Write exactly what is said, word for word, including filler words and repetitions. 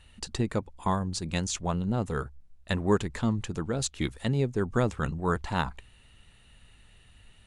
to take up arms against one another, and were to come to the rescue if any of their brethren were attacked.